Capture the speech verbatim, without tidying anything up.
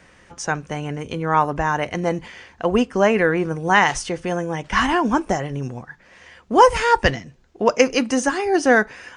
something and, and you're all about it. And then a week later, even less, you're feeling like, God, I don't want that anymore. What's happening? Well, if, if desires are,